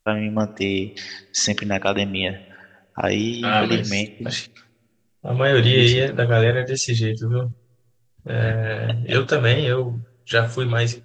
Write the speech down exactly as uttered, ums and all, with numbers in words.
para me manter sempre na academia. Aí, Ah, mas infelizmente, acho que a maioria aí é- decidi. da galera é desse jeito, viu? É, eu também, eu já fui mais